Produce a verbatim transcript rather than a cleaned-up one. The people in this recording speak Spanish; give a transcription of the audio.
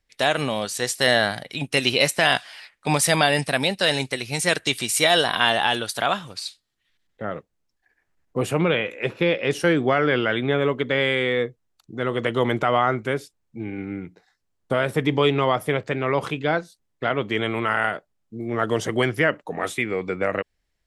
darnos esta, inteli- esta, ¿cómo se llama? Adentramiento en la inteligencia artificial a, a los trabajos. Claro. Pues hombre, es que eso igual en la línea de lo que te, de lo que te comentaba antes, mmm, todo este tipo de innovaciones tecnológicas, claro, tienen una, una consecuencia, como ha sido desde la